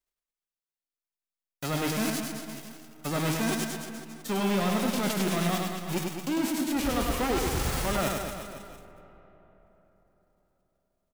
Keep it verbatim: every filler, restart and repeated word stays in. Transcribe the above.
Does that make sense? Does that make sense? So when we are another person on the institution of Christ on earth,